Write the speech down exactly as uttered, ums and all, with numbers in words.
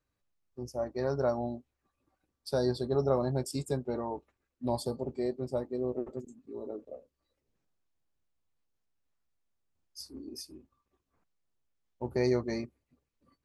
Pensaba que era el dragón. O sea, yo sé que los dragones no existen, pero no sé por qué pensaba que lo representativo era el dragón. Sí, sí. Ok, ok.